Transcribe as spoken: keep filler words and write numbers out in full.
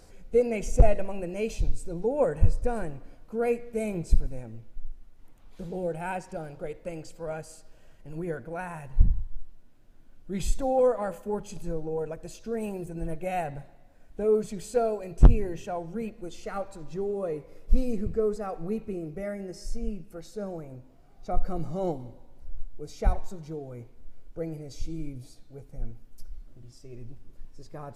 Then they said among the nations, the Lord has done great things for them. The Lord has done great things for us, and we are glad. Restore our fortunes to the Lord like the streams in the Negeb. Those who sow in tears shall reap with shouts of joy. He who goes out weeping, bearing the seed for sowing, shall come home with shouts of joy, bringing his sheaves with him. Be seated. This is God's